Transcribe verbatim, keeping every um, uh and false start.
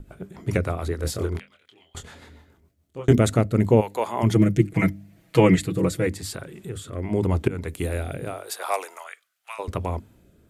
mikä tämä asia tässä oli. Toisin päässä katsoa, niin K K on semmoinen pikkuinen toimisto tuolla Sveitsissä, jossa on muutama työntekijä ja, ja se hallinnoi valtavaa